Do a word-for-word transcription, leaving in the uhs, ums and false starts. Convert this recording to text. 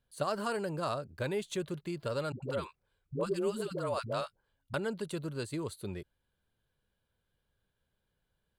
సాధారణంగా గణేష్ చతుర్థి తదనంతరం పది రోజుల తర్వాత అనంత చతుర్దశి వస్తుంది.